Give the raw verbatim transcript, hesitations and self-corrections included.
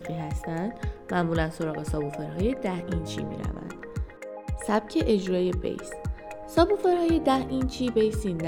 هستند معمولا سراغ سابوفرهای ده اینچی می روند. سبک اجرای بیس: سابوفرهای ده اینچی بیسی